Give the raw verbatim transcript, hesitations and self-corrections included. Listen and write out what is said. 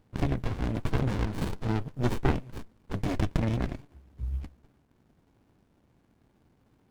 leave behind traces of the faith of the community.